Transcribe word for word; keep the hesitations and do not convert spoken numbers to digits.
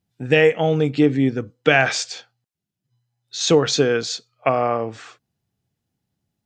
they only give you the best sources of